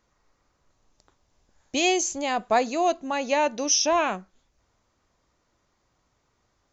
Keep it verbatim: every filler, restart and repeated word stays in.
песня поет моя душа